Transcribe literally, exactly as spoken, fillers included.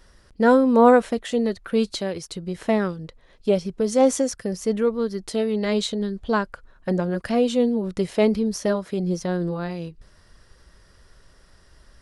No more affectionate creature is to be found, yet he possesses considerable determination and pluck, and on occasion will defend himself in his own way.